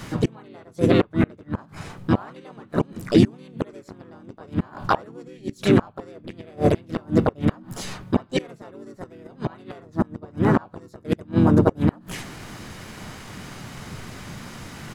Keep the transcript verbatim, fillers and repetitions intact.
மத்திய மாநில அரசுகள் அப்படின்னு எடுத்துக்கலாம். மாநிலம் மற்றும் யூனியன் பிரதேசங்களில் வந்து பார்த்தீங்கன்னா அறுபது இஸ்டு நாற்பது அப்படிங்கிற ரேஞ்சில் வந்து பார்த்தீங்கன்னா மத்திய அரசு அறுபது சதவீதம், மாநில அரசு வந்து பார்த்தீங்கன்னா நாற்பது சதவீதமும் வந்து பார்த்தீங்கன்னா